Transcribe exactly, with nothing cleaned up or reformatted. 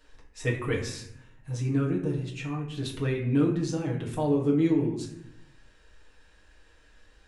said Chris, as he noted that his charge displayed no desire to follow the mules.